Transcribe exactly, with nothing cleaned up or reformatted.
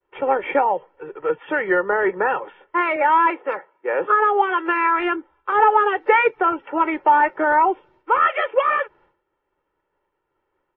Killer show. Uh, but, sir, you're a married mouse. Hey, Arthur. Yes? I don't want to marry him. I don't want to date those twenty-five girls. I just want to...